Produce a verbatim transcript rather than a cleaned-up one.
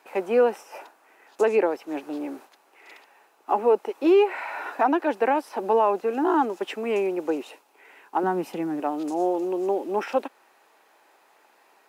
Приходилось лавировать между ними. Вот. И она каждый раз была удивлена, ну почему я ее не боюсь. Она мне все время говорила, ну, ну, ну, ну что-то.